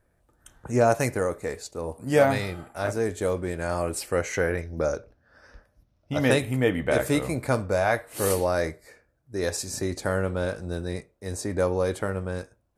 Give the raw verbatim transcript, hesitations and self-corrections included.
Yeah, I think they're okay still. Yeah. I mean, Isaiah Joe being out is frustrating, but he I may think he may be back. If he though. can come back for like the S E C tournament and then the N C double A tournament,